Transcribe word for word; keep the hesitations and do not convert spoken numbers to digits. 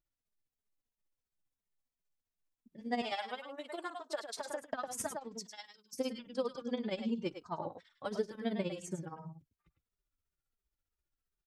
नहीं यार, मेरे को ना कुछ अच्छा सा टफ सा पूछना है तुमसे जो तुमने नहीं देखा हो और जो तुमने नहीं सुना हो।